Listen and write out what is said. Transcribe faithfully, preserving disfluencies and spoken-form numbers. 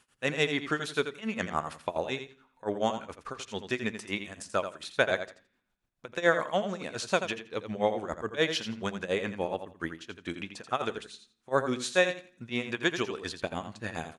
They may be proofs of any amount of folly or want of personal dignity and self-respect, but they are only a subject of moral reprobation when they involve a breach of duty to others, for whose sake the individual is bound to have